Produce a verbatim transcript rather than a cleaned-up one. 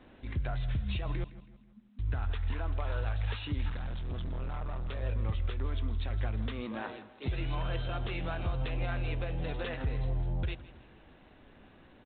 Se abrió y eran para las chicas. Nos molaba vernos, pero es mucha carmina. Y primo, esa piba no tenía ni veinte breces.